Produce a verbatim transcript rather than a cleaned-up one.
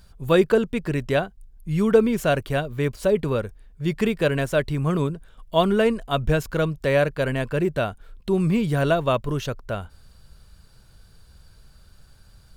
वैकल्पिकरित्या, युडमी सारख्या वेबसाइटवर विक्री करण्यासाठी म्हणून ऑनलाइन अभ्यासक्रम तयार करण्याकरिता तुम्ही ह्याला वापरू शकता.